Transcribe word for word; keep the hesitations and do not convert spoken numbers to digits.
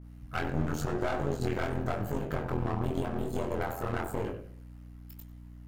Algunos soldados llegaron tan cerca como a media milla de la zona cero.